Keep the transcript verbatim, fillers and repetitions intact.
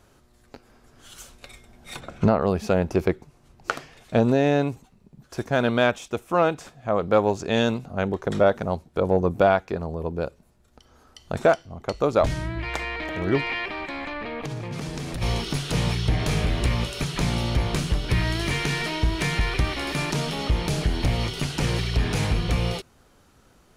Not really scientific. And then to kind of match the front, how it bevels in, I will come back and I'll bevel the back in a little bit. Like that. I'll cut those out. There we go.